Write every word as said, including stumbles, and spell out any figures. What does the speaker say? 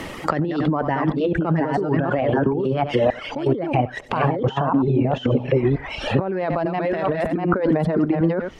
A négy madár nyitva meg az óra rendője. Hogy lehet párosan írni? Valójában nem terveztem könyvet, Rudimnyő.